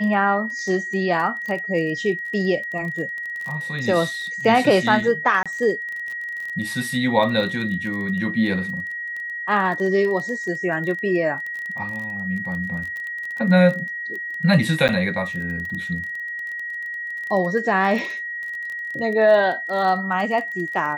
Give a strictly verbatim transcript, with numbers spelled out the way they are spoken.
定要实习啊才可以去毕业这样子。啊，所以你所以我现在可以算是大四。你实习完了就你就你就毕业了是吗？啊，对对，我是实习完就毕业了。啊，明白明白。那那你是在哪一个大学读书？哦，我是在那个呃马来西亚吉打